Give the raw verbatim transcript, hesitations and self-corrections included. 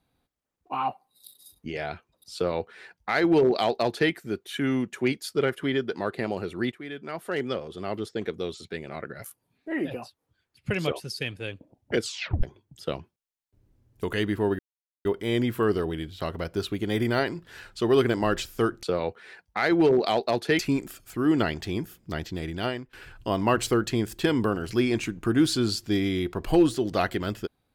Wow. Yeah. So I will, I'll, I'll take the two tweets that I've tweeted that Mark Hamill has retweeted, and I'll frame those, and I'll just think of those as being an autograph. There you yeah, go. It's, it's pretty much so, the same thing. It's so. Okay, before we go any further, we need to talk about This Week in eighty-nine. So we're looking at March third. So I will, I'll, I'll take eighteenth through nineteenth, nineteen eighty-nine. On March thirteenth, Tim Berners-Lee intro- produces the proposal document that